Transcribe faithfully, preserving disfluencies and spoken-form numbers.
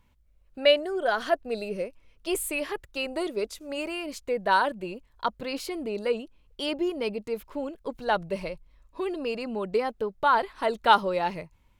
ਮੈਨੂੰ ਰਾਹਤ ਮਿਲੀ ਹੈ ਕੀ ਸਿਹਤ ਕੇਂਦਰ ਵਿੱਚ ਮੇਰੇ ਰਿਸ਼ਤੇਦਾਰ ਦੇ ਅਪਰੇਸ਼ਨ ਦੇ ਲਈ ਏ ਬੀ ਨੈਗੇਟਿਵ ਖ਼ੂਨ ਉਪਲਬਧ ਹੈ। ਹੁਣ ਮੇਰੇ ਮੋਢਿਆਂ ਤੋਂ ਭਾਰ ਹਲਕਾ ਹੋਇਆ ਹੈ।